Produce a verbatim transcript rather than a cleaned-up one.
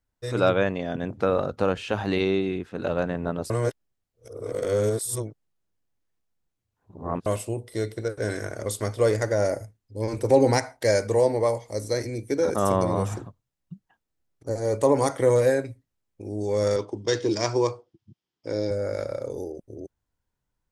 في تاني الاغاني يعني انت ترشح لي ايه في الاغاني ان انا اسمع؟ انا آه، الزوم عم- عاشور كده كده يعني، لو سمعت له اي حاجه، لو انت طالبه معاك دراما بقى وحزيني كده استنى تامر عاشور. اه. آه، طالبه معاك روقان وكوبايه القهوه، آه،